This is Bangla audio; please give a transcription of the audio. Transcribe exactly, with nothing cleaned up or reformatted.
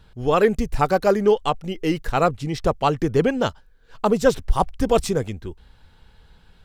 ওয়ারেন্টি থাকাকালীনও আপনি এই খারাপ জিনিসটা পাল্টে দেবেন না? আমি জাস্ট ভাবতে পারছি না কিন্তু!